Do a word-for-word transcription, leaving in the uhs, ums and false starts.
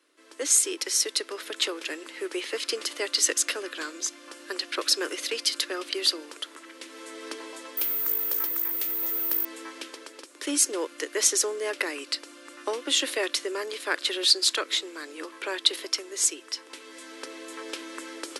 This seat is suitable for children who weigh fifteen to thirty-six kilograms and approximately three to twelve years old. Please note that this is only a guide. Always refer to the manufacturer's instruction manual prior to fitting the seat.